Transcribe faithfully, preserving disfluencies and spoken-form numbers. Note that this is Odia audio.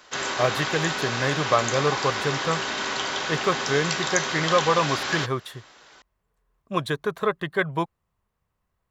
ଆଜିକାଲି ଚେନ୍ନାଇରୁ ବାଙ୍ଗାଲୋର ପର୍ଯ୍ୟନ୍ତ ଏକ ଟ୍ରେନ୍ ଟିକେଟ୍ କିଣିବା ବଡ଼ ମୁସ୍କିଲ ହେଉଛି। ମୁଁ ଯେତେ ଥର ଟିକେଟ୍ ବୁକ୍